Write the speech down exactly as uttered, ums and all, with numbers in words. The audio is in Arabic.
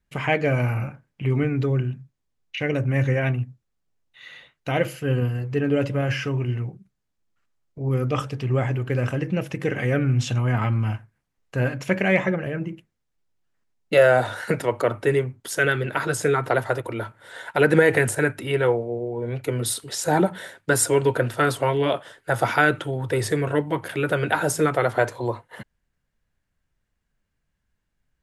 في حاجة اليومين دول شغلة دماغي يعني. انت عارف آه، الدنيا دلوقتي بقى الشغل و- وضغطة الواحد وكده خلتني افتكر ايام ثانوية عامة. انت أنت فاكر اي حاجة من الايام دي؟ يا انت فكرتني بسنه من احلى السنين اللي عدت عليها في حياتي كلها. على قد ما هي كانت سنه تقيله ويمكن مش مش سهله، بس برضه كان فيها سبحان الله نفحات وتيسير من ربك خلتها من احلى السنين اللي عدت عليها في حياتي والله.